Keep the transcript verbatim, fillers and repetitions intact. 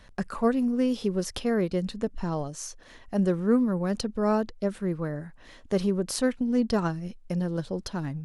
Accordingly he was carried into the palace, and the rumour went abroad everywhere that he would certainly die in a little time.